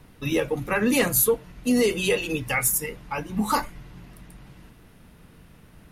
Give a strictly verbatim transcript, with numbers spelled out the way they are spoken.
podía comprar lienzo y debía limitarse a dibujar.